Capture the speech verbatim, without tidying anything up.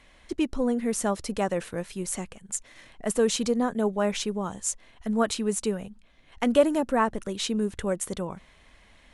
to be pulling herself together for a few seconds, as though she did not know where she was and what she was doing, and getting up rapidly she moved towards the door.